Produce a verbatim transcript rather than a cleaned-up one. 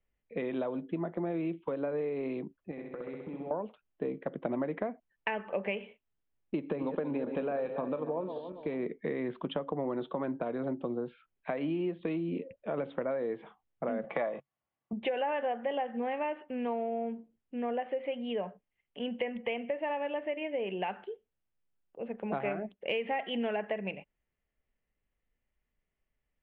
Eh, la última que me vi fue la de eh, Brave New World, de Capitán América. Ah, ok. Y tengo pendiente la de Thunderbolts, que he escuchado como buenos comentarios, entonces ahí estoy a la espera de esa, para ver qué hay. Yo la verdad de las nuevas no, no las he seguido. Intenté empezar a ver la serie de Lucky, o sea, como Ajá. que esa, y no la terminé.